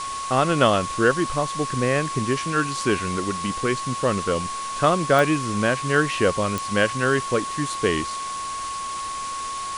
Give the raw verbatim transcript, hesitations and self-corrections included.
On and on, through every possible command, condition, or decision that would be placed in front of him, Tom guided his imaginary ship on its imaginary flight through space.